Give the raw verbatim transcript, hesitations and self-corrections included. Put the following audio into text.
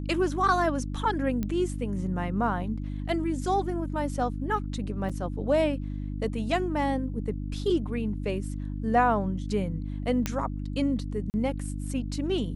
It was while I was pondering these things in my mind and resolving with myself not to give myself away that the young man with the pea-green face lounged in and dropped into the next seat to me,